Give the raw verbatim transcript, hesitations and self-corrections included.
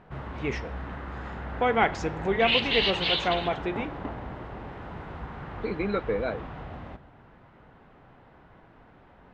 diciotto. Poi Max, vogliamo dire cosa facciamo martedì? Sì, dillo te, dai.